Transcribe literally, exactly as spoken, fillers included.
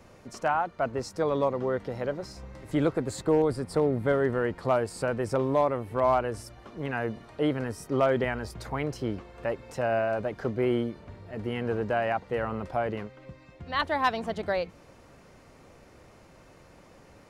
Good start, but there's still a lot of work ahead of us. If you look at the scores, it's all very, very close. So there's a lot of riders, you know, even as low down as twenty, that, uh, that could be, at the end of the day, up there on the podium. After having such a great